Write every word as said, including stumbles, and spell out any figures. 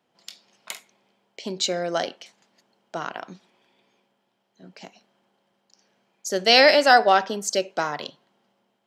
pincher like bottom. Okay. So there is our walking stick body.